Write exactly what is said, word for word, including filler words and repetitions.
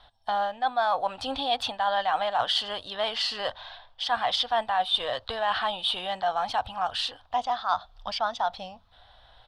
呃，那么我们今天也请到了两位老师，一位是上海师范大学对外汉语学院的王小平老师。大家好，我是王小平。